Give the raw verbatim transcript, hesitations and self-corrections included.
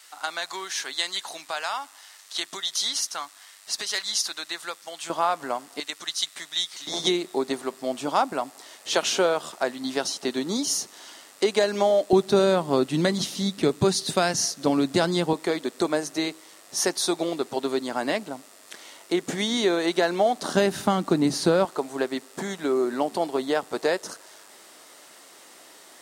À ma gauche, Yannick Rumpala, qui est politiste, spécialiste de développement durable et des politiques publiques liées au développement durable, chercheur à l'Université de Nice, également auteur d'une magnifique postface dans le dernier recueil de Thomas Day, sept secondes pour devenir un aigle. Et puis euh, également très fin connaisseur, comme vous l'avez pu le, l'entendre hier peut-être,